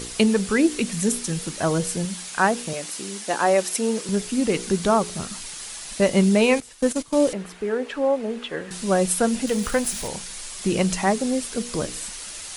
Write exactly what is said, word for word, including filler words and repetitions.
In the brief existence of Ellison, I fancy that I have seen refuted the dogma that in man's physical and spiritual nature lies some hidden principle, the antagonist of bliss.